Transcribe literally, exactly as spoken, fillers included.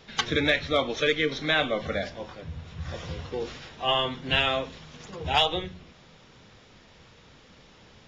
to the next level. So they gave us mad love for that. Okay. Okay, cool. Um, now, the album,